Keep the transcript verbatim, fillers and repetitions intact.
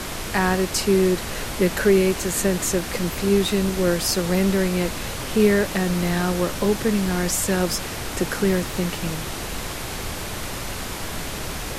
attitude that creates a sense of confusion. We're surrendering it here and now. We're opening ourselves to clear thinking.